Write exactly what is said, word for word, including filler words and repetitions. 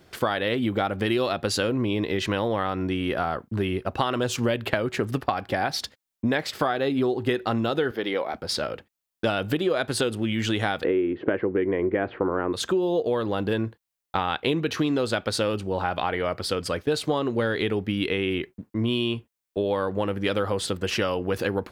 Friday, you got a video episode. Me and Ishmael are on the uh, the eponymous red couch of the podcast. Next Friday, you'll get another video episode. The video episodes will usually have a special big name guest from around the school or London. Uh, in between those episodes, we'll have audio episodes like this one, where it'll be a me or one of the other hosts of the show with a report